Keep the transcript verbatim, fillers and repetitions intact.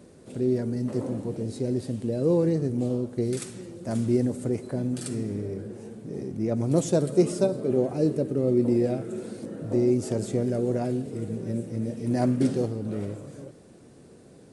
previamente con potenciales empleadores, de modo que también ofrezcan, eh, eh, digamos, no certeza, pero alta probabilidad de inserción laboral en, en, en, en ámbitos donde